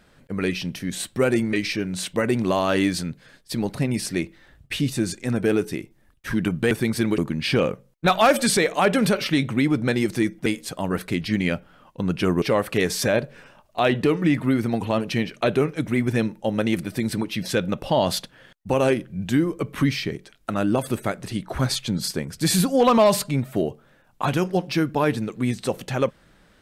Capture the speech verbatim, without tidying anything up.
in relation to spreading mission, spreading lies, and simultaneously Peter's inability to debate things in which Rogan show. Now, I have to say, I don't actually agree with many of the late R F K Junior on the Joe Rogan. R F K has said, I don't really agree with him on climate change. I don't agree with him on many of the things in which you've said in the past, but I do appreciate and I love the fact that he questions things. This is all I'm asking for. I don't want Joe Biden that reads off a tele.